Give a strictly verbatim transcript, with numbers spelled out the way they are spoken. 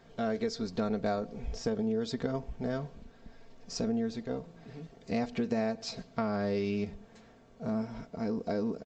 uh, I guess was done about seven years ago now, seven years ago. Mm-hmm. After that, I, uh, I, I